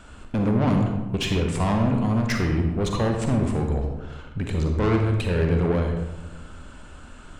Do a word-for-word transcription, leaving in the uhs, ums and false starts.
and the one which he had found on a tree was called Fundevogel, because a bird had carried it away.